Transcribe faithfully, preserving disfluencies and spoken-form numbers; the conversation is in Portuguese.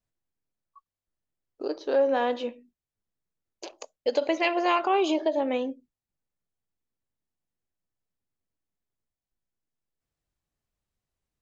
Putz, verdade. Eu tô pensando em fazer uma canjica também.